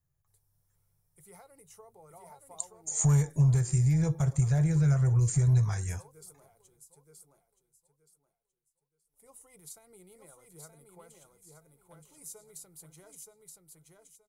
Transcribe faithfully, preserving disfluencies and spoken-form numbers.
Fue un decidido partidario de la Revolución de Mayo. Feel free to send me an email if you have any questions. And please send me some suggestions.